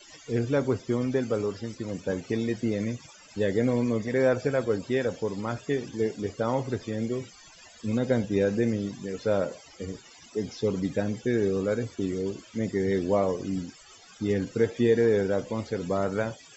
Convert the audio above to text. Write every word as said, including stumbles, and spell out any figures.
es la cuestión del valor sentimental que él le tiene, ya que no, no quiere dársela a cualquiera, por más que le, le estaban ofreciendo una cantidad de, mi, de o sea, exorbitante de dólares, que yo me quedé wow, y, y él prefiere de verdad conservarla